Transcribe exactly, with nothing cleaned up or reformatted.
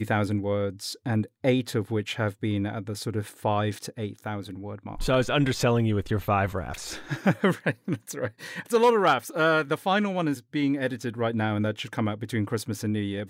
thousand words, and eight of which have been at the sort of five to eight thousand word mark. So I was underselling you with your five rafts. Right, that's right. It's a lot of rafts. Uh, the final one is being edited right now, and that should come out between Christmas and New Year.